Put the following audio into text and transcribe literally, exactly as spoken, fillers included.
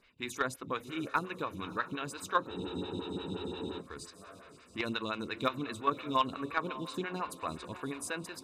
He stressed that both he and the government recognise the struggle. He underlined that the government is working on and the Cabinet will soon announce plans offering incentives